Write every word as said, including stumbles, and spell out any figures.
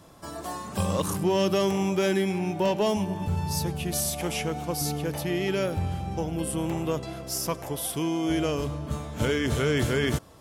Bak bu adam benim babam, sekiz köşe kasketiyle, omuzunda sakosuyla. Hey hey hey.